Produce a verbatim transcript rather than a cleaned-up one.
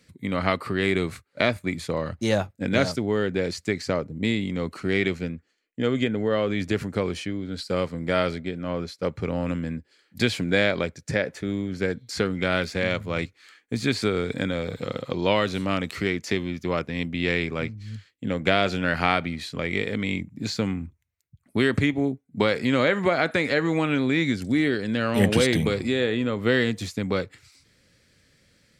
you know, how creative athletes are. Yeah. And that's yeah. the word that sticks out to me, you know, creative. And, you know, we're getting to wear all these different color shoes and stuff, and guys are getting all this stuff put on them. And just from that, like the tattoos that certain guys have, mm-hmm. like, it's just a, in a, a large amount of creativity throughout the N B A. Like, mm-hmm. you know, guys and their hobbies. Like, I mean, it's some weird people, but, you know, everybody, I think everyone in the league is weird in their own way. But, yeah, you know, very interesting. But